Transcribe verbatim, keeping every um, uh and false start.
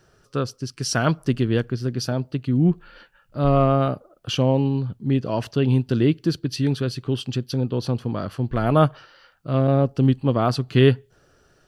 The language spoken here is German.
dass das gesamte Gewerk, also der gesamte G U, äh, schon mit Aufträgen hinterlegt ist, beziehungsweise Kostenschätzungen da sind vom, vom Planer, äh, damit man weiß, okay,